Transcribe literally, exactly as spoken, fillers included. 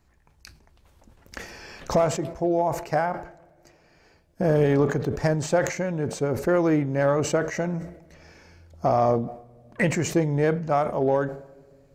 Classic pull-off cap. Uh, you look at the pen section, it's a fairly narrow section. Uh, interesting nib, not a large